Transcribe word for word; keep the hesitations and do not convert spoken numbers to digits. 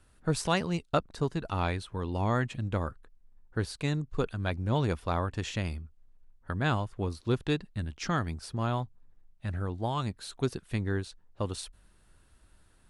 Her slightly up-tilted eyes were large and dark. Her skin put a magnolia flower to shame. Her mouth was lifted in a charming smile, and her long, exquisite fingers held a